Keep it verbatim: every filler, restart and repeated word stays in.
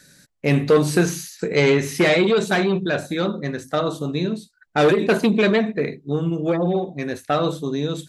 Entonces, eh, si a ellos hay inflación en Estados Unidos, ahorita simplemente un huevo en Estados Unidos